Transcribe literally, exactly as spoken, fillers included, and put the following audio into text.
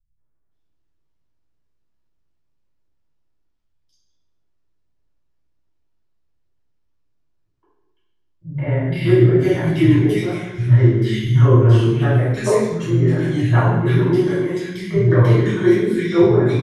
À, ví dụ cái thằng chuyên nghiệp á, thì thường là người ta sẽ có một cái gì đó, trồng cái đủ các cái cái chỗ cái khí trú nè.